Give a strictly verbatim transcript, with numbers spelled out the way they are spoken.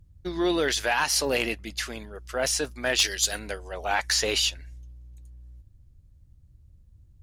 Two rulers vacillated between repressive measures and their relaxation.